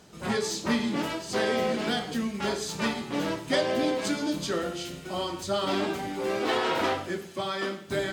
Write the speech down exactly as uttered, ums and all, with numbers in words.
Kiss me, say that you miss me, get me to the church on time. If I am dead